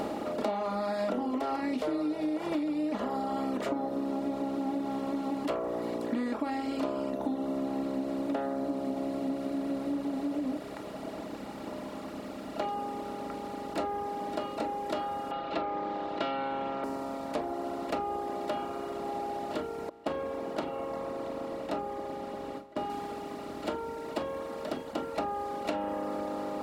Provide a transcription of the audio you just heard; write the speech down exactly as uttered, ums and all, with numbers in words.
白头来兮何处，绿回顾。